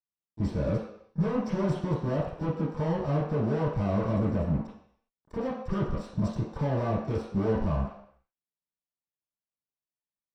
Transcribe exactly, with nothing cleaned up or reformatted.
He says, no choice was left but to call out the war power of the government. For what purpose must he call out this war power?